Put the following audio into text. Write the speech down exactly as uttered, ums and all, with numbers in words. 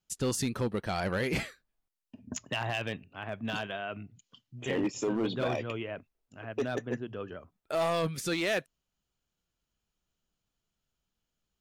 Still seen Cobra Kai, right? I haven't. I have not um, been to the dojo back. yet. I have not been to the dojo. Um. So yeah.